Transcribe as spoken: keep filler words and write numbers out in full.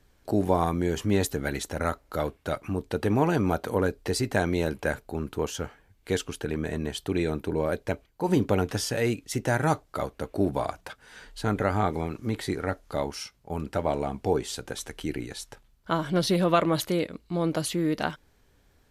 kuvaa myös miesten välistä rakkautta, mutta te molemmat olette sitä mieltä, kun tuossa keskustelimme ennen studioon tuloa, että kovin paljon tässä ei sitä rakkautta kuvata. Sandra Haagman, miksi rakkaus on tavallaan poissa tästä kirjasta? Ah, no siihen on varmasti monta syytä.